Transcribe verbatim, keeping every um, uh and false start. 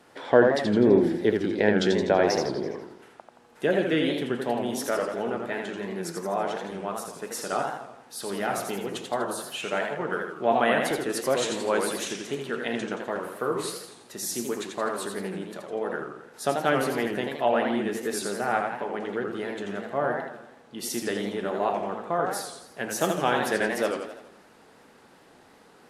hard to move if the engine dies on you. The other day, YouTuber told me he's got a blown-up engine in his garage and he wants to fix it up. So he asked me, which parts should I order? Well, my answer to his question was, you should take your engine apart first to see which parts you're going to need to order. Sometimes you may think, all I need is this or that, but when you rip the engine apart, you see that you need a lot more parts. And sometimes it ends up